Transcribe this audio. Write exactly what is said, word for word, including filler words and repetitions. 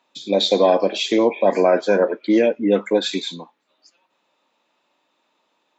la seva aversió per la jerarquia i el classisme.